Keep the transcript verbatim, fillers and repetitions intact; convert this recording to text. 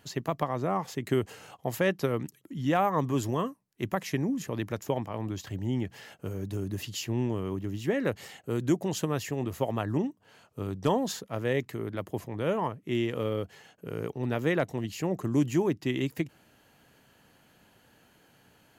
C'est pas par hasard, c'est que en fait, il euh, y a un besoin. Et pas que chez nous, sur des plateformes, par exemple, de streaming, euh, de, de fiction euh, audiovisuelle, euh, de consommation de formats longs, euh, denses, avec euh, de la profondeur. Et euh, euh, on avait la conviction que l'audio était effectivement